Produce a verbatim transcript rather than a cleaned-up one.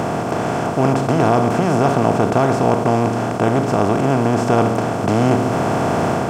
Und wir haben viele Sachen auf der Tagesordnung. Da gibt es also Innenminister, die